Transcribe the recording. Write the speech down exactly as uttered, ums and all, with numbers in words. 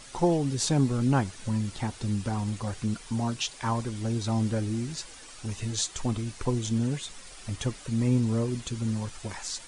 cold December night when Captain Baumgarten marched out of Les Andelys with his twenty prisoners and took the main road to the northwest.